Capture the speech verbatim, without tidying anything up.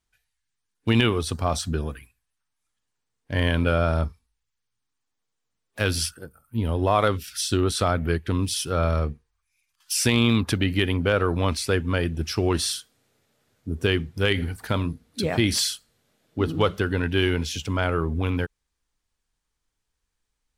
we knew it was a possibility. And uh, as, you know, a lot of suicide victims uh, seem to be getting better once they've made the choice that they they have come to yeah. peace with what they're going to do, and it's just a matter of when they're